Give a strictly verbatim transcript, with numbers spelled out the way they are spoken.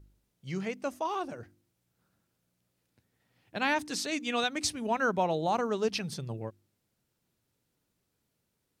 You hate the Father. And I have to say, you know, that makes me wonder about a lot of religions in the world.